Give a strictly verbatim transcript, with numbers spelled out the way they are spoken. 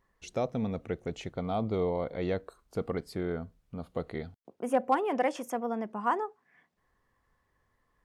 Штатами, наприклад, чи Канадою, а як це працює навпаки? З Японією, до речі, це було непогано.